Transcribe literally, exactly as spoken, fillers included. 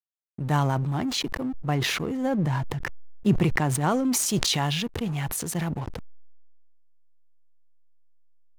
дал обманщикам большой задаток и приказал им сейчас же приняться за работу.